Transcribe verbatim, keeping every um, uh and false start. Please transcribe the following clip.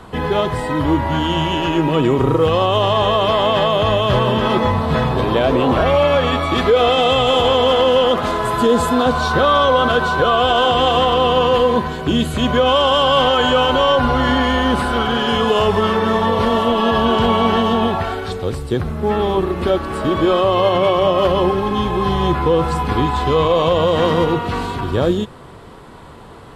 Как с любимою рад, для меня и тебя здесь начало начал, и себя я на мысли ловлю, что с тех пор, как тебя у Невы повстречал, я и